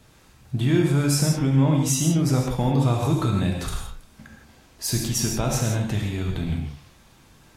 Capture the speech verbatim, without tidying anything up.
Dieu veut simplement ici nous apprendre à reconnaître ce qui se passe à l'intérieur de nous.